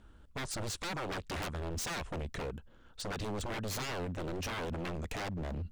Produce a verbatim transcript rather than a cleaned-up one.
Also, his father liked to have it himself when he could, so that he was more desired than enjoyed among the cabmen.